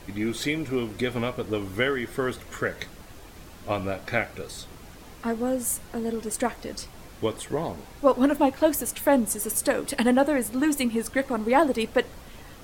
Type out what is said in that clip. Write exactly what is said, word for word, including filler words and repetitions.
You seem to have given up at the very first prick on that cactus. I was a little distracted. What's wrong? Well, one of my closest friends is a stoat, and another is losing his grip on reality, but